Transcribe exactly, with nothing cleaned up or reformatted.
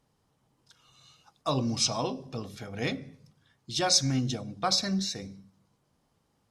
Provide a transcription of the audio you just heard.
El mussol, pel febrer, ja es menja un pa sencer.